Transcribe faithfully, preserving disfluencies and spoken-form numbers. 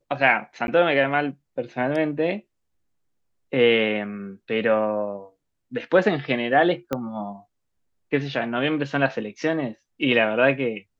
O sea, Santoro me cae mal personalmente, eh, pero después en general es como, qué sé yo, en noviembre son las elecciones y la verdad que